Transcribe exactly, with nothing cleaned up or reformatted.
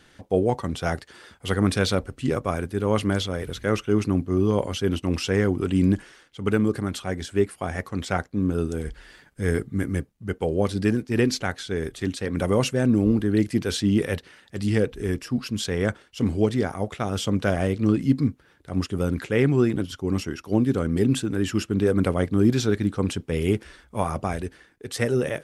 borgerkontakt, og så kan man tage sig af papirarbejde. Det er der også masser af. Der skal jo skrives nogle bøder og sendes nogle sager ud og lignende. Så på den måde kan man trækkes væk fra at have kontakten med, øh, med, med, med borgere. Så det, det er den slags øh, tiltag. Men der vil også være nogen, det er vigtigt at sige, at, at de her øh, tusind sager, som hurtigt er afklaret, som der er ikke noget i dem. Der har måske været en klage mod en, og det skal undersøges grundigt, og i mellemtiden er de suspenderet, men der var ikke noget i det, så der kan de komme tilbage og arbejde. Tallet er,